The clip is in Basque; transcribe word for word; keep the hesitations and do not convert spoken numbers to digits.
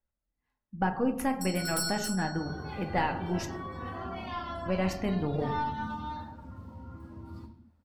Bakoitzak bere nortasuna du eta guztiak aberasten dugu.